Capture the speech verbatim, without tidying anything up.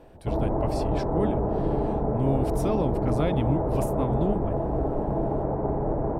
утверждать по всей школе, но в целом в Казани мы в основном